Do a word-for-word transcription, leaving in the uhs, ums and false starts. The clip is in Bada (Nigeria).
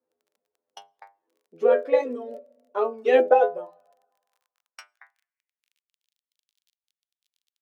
Juaklenu au nyer bagam.